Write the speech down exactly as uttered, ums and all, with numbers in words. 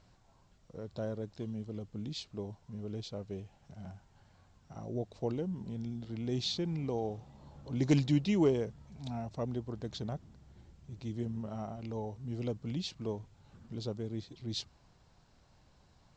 uh, direct them to the police law, me will save uh, work for them in relation law or legal duty where uh, Family Protection Act, give him uh, law, me will police law, will save